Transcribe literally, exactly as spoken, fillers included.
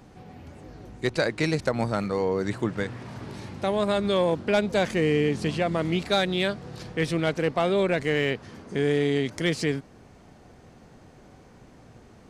¿Qué, está, ¿Qué le estamos dando? Disculpe. Estamos dando plantas que se llama micaña, es una trepadora que eh, crece